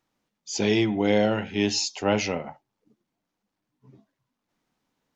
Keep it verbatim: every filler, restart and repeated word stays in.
They were his treasure.